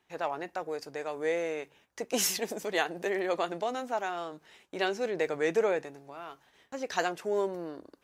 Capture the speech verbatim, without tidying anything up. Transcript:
대답 안 했다고 해서 내가 왜 듣기 싫은 소리 안 들으려고 하는 뻔한 사람이란 소리를 내가 왜 들어야 되는 거야. 사실 가장 좋은